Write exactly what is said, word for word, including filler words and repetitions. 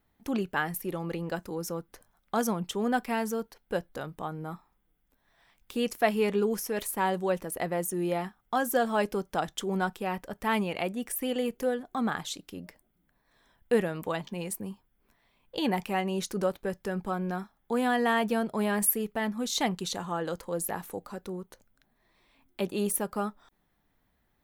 tulipánszirom ringatózott, azon csónakázott Pöttön Panna. Két fehér lószőrszál volt az evezője, azzal hajtotta a csónakját a tányér egyik szélétől a másikig. Öröm volt nézni. Énekelni is tudott Pöttön Panna, olyan lágyan, olyan szépen, hogy senki se hallott hozzá foghatót. Egy éjszaka